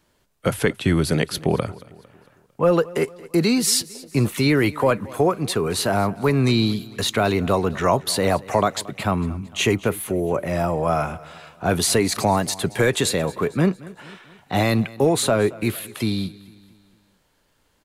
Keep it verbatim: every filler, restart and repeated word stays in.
affect you as an exporter? Well, it, it is, in theory, quite important to us. Uh, when the Australian dollar drops, our products become cheaper for our uh, overseas clients to purchase our equipment. And also, if the